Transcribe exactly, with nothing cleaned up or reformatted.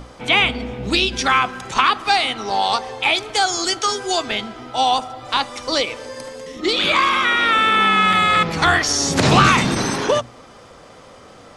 Then we dropped Papa-in-law and the little woman off a cliff. Yeah! Curse! Splat!